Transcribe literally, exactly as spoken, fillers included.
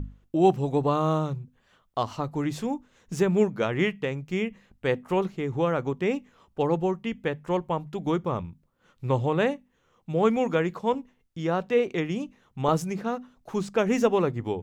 অ' ভগৱান, আশা কৰিছোঁ যে মোৰ গাড়ীৰ টেংকিৰ পেট্ৰল শেষ হোৱাৰ আগতেই পৰৱৰ্তী পেট্ৰল পাম্পটো গৈ পাম। নহ'লে মই মোৰ গাড়ীখন ইয়াতেই এৰি মাজনিশা খোজ কাঢ়ি যাব লাগিব।